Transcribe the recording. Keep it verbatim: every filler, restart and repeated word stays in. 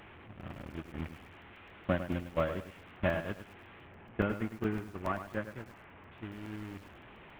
uh, which is planted in place, head. Does include the life jacket to